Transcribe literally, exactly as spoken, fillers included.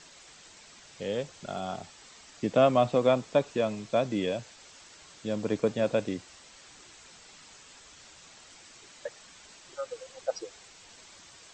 Oke, nah kita masukkan teks yang tadi ya, yang berikutnya tadi.